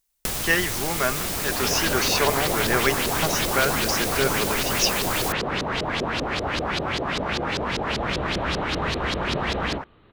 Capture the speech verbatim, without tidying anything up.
Cave Woman est aussi le surnom de l'héroïne principale de cette œuvre de fiction.